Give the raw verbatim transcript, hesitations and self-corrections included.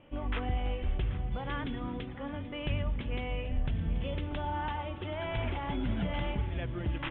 away, but I know it's gonna be okay. Getting by day after day.